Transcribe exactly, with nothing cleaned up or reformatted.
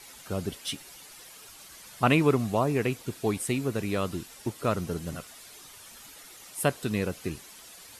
அதிர்ச்சி. அனைவரும் வாயடைத்து போய் செய்வதறியாது உட்கார்ந்திருந்தனர். சற்று நேரத்தில்